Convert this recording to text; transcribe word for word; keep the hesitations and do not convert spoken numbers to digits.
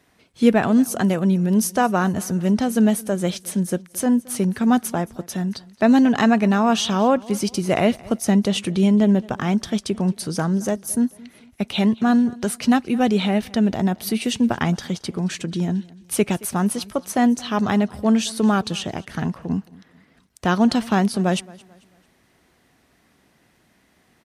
Hier bei uns an der Uni Münster waren es im Wintersemester sechzehn siebzehn zehn Komma zwei Prozent. Wenn man nun einmal genauer schaut, wie sich diese elf Prozent der Studierenden mit Beeinträchtigung zusammensetzen, erkennt man, dass knapp über die Hälfte mit einer psychischen Beeinträchtigung studieren. Circa zwanzig Prozent haben eine chronisch-somatische Erkrankung. Darunter fallen zum Beispiel